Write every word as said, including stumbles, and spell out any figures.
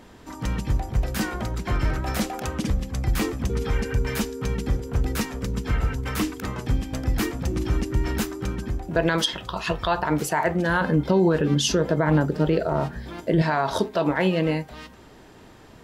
برنامج حلقات عم بيساعدنا نطور المشروع تبعنا بطريقة لها خطة معينة